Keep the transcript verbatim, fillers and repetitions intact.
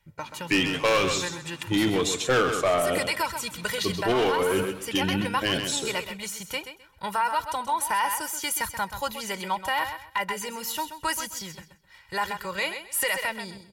because he was terrified. Ce que décortique Brigitte Barras, c'est qu'avec le marketing et la publicité, on va avoir tendance à associer certains produits alimentaires à des émotions positives. La ricorée, c'est la famille.